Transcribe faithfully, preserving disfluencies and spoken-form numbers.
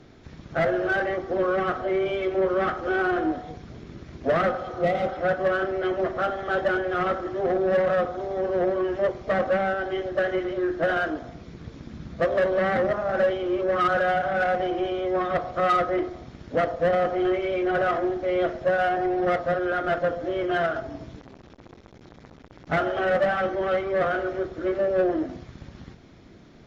الملك الرحيم الرحمن، وأشهد أن محمدا عبده ورسوله المصطفى من بني الإنسان صلى الله عليه وعلى آله وأصحابه والتابعين لهم بإحسان وسلم تسليما. أما بعد، أيها المسلمون،